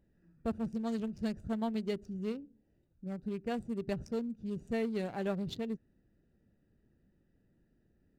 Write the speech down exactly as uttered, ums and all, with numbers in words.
Pas forcément des gens qui sont extrêmement médiatisés, mais en tous les cas, c'est des personnes qui essayent à leur échelle